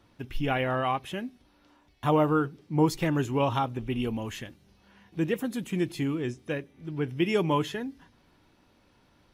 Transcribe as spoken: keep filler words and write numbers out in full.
the P I R option. However, most cameras will have the video motion. The difference between the two is that with video motion,